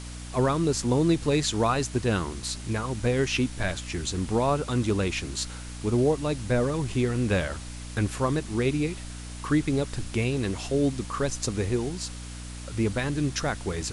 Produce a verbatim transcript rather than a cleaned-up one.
Around this lonely place rise the downs, now bare sheep pastures and broad undulations, with a wart-like barrow here and there, and from it radiate, creeping up to gain and hold the crests of the hills, the abandoned trackways